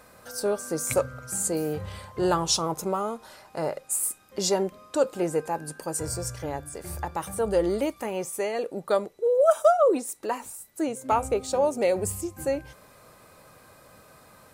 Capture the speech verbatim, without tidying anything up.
C'est ça, c'est l'enchantement. Euh, j'aime toutes les étapes du processus créatif. À partir de l'étincelle où comme wouhou, il se place, il se passe quelque chose, mais aussi, tu sais,